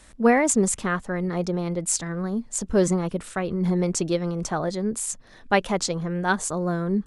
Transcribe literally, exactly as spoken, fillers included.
"Where is Miss Catherine?" I demanded sternly, supposing I could frighten him into giving intelligence by catching him thus alone.